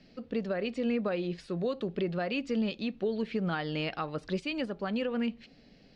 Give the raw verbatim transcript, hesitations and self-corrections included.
Предварительные бои в субботу, предварительные и полуфинальные, а в воскресенье запланированы